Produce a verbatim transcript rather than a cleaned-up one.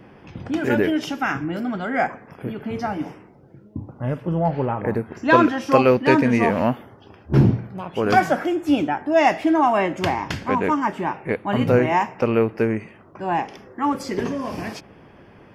你有时候平时吃饭没有那么多人，你就可以这样用。哎，不是往后拉吗？两只手，两只手。它是很紧的，对，平着往外拽，然后放下去，往里拽。对，然后吃的时候把它。